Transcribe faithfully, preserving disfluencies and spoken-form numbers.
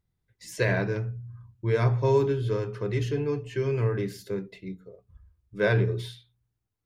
He said, "We uphold the traditional journalistic values".